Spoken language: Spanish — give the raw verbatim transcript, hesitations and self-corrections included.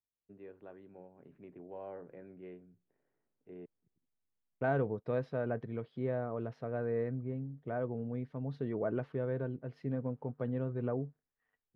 Dios, la vimos, Infinity War, Endgame. eh, Claro, pues toda esa, la trilogía o la saga de Endgame, claro, como muy famosa, yo igual la fui a ver al, al cine con compañeros de la U.